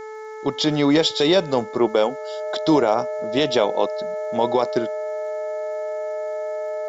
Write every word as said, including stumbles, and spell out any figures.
Uczynił jeszcze jedną próbę, która, wiedział o tym, mogła tylko